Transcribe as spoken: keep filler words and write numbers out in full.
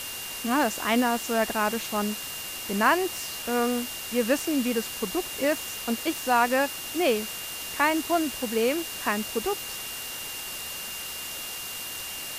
Ja, das eine hast du ja gerade schon genannt. Ähm, wir wissen, wie das Produkt ist und ich sage, nee, kein Kundenproblem, kein Produkt.